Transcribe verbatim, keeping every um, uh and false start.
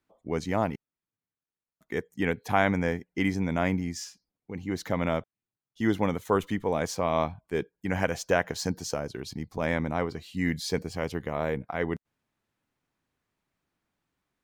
was Yanni. At, you know, time in the eighties and the nineties when he was coming up, he was one of the first people I saw that, you know, had a stack of synthesizers and he'd play them. And I was a huge synthesizer guy, and I would